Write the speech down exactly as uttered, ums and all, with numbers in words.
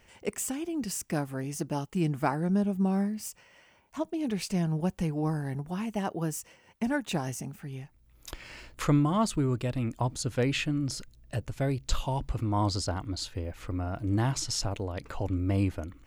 Exciting discoveries about the environment of Mars. Help me understand what they were and why that was energizing for you. From Mars, we were getting observations at the very top of Mars's atmosphere from a NASA satellite called MAVEN.